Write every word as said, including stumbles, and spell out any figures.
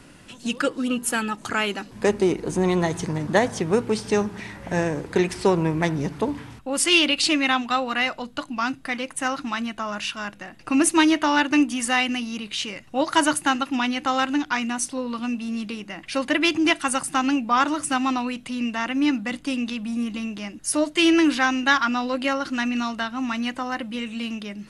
екі унцияны құрайды. К этой знаменательной дате выпустил э, коллекционную монету. Осы ерекше мейрамға орай ұлттық банк коллекциялық монеталар шығарды. Күміс монеталардың дизайны ерекше. Ол қазақстандық монеталардың айна сұлулығын бейнелейді. Жылтыр бетінде Қазақстанның барлық заманауи тиындары мен бір теңге бейнеленген. Сол тиынның жанында аналогиялық номиналдағы монеталар белгіленген.